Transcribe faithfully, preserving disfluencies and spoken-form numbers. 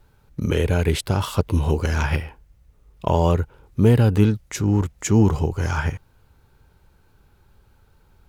میرا رشتہ ختم ہو گیا ہے اور میرا دل چور چور ہو گیا ہے۔